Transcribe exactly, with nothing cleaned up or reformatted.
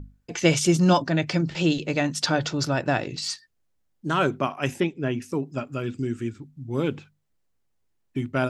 this is not going to compete against titles like those. No, but I think they thought that those movies would do better